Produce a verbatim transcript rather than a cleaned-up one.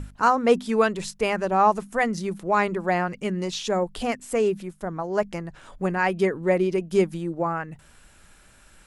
I'll make you understand that all the friends you've whined around in this show can't save you from a licking when I get ready to give you one.